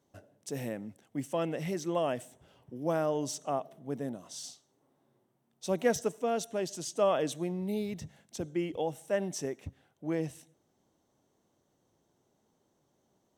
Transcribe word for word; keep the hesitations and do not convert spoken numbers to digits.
to him, we find that his life wells up within us. So I guess the first place to start is we need to be authentic with